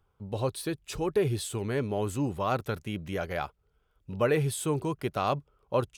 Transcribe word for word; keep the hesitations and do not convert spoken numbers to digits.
بہت سے چھوٹے حصوں میں موضوع وار ترتیب دیا گیا، بڑے حصوں کو کتاب اور